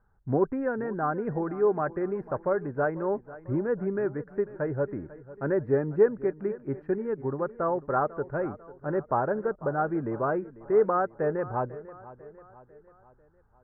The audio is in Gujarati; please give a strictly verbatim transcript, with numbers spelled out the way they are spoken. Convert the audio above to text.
મોટી અને નાની હોડીઓ માટેની સફળ ડિઝાઇનો ધીમે ધીમે વિકસિત થઈ હતી અને જેમ જેમ કેટલીક ઇચ્છનીય ગુણવત્તાઓ પ્રાપ્ત થઈ અને પારંગત બનાવી લેવાઈ તે બાદ તેને ભાગ